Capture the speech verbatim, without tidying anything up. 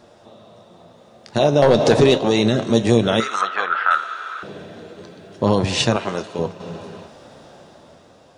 هذا هو التفريق بين مجهول العين ومجهول الحال، وهو في الشرح مذكور.